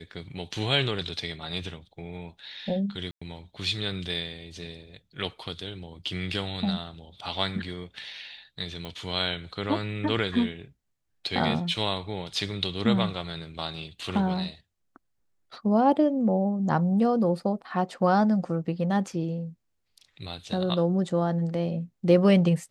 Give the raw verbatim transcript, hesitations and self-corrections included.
그 뭐 부활 노래도 되게 많이 들었고 어, 그리고 뭐 구십 년대 이제 로커들 뭐 어, 김경호나 뭐 박완규 이제 뭐 부활 뭐 그런 노래들 되게 아, 좋아하고 지금도 노래방 아, 가면은 많이 부르곤 아, 해. 부활은 뭐 남녀노소 다 좋아하는 그룹이긴 하지. 맞아. 나도 아, 너무 좋아하는데 네버엔딩